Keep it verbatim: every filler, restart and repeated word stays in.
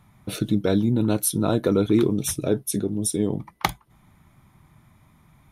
für die Berliner Nationalgalerie und das Leipziger Museum.